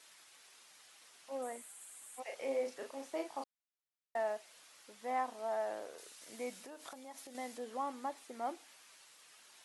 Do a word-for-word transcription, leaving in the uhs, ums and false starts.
Ouais. Ouais, et je te conseille franchement euh, vers euh, les deux premières semaines de juin maximum.